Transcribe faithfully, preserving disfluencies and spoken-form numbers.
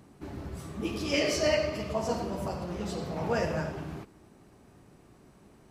Mi chiese che cosa avevo fatto io sotto la guerra.